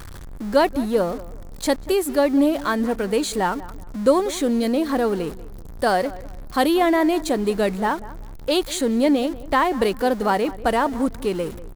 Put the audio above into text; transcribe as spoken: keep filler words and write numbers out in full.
गट य, छत्तीसगढने आंध्र प्रदेशला दोन शून्यने हरवले, तर हरियाणाने चंडीगढला एक शून्यने टाय ब्रेकरद्वारे पराभूत केले.